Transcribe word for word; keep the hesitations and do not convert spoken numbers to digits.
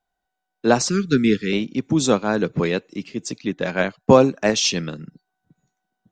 La sœur de Mireille épousera le poète et critique littéraire Paul Aeschimann.